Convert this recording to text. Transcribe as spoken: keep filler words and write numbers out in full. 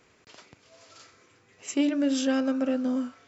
фильмы с жаном рено